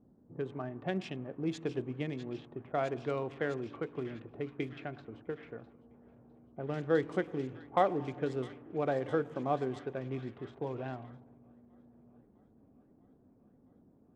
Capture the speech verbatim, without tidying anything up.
because my intention, at least at the beginning, was to try to go fairly quickly and to take big chunks of Scripture. I learned very quickly, partly because of what I had heard from others, that I needed to slow down.